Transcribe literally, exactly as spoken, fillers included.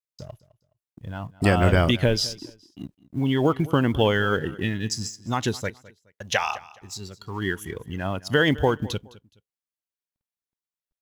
you know? Yeah, no uh, doubt. Because when you're working for an employer, and it's not just like a job, this is a career field, you know? It's very important to